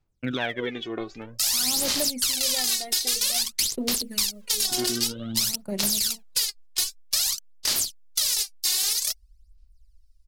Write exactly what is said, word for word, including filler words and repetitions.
लायक भी नहीं छोड़ा उसने। हाँ मतलब इसीलिए अंदर से एकदम टूट गई हो कि यार क्या करें।